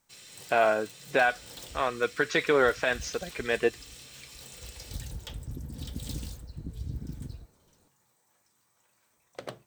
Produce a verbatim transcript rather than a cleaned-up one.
uh, that on the particular offense that I committed.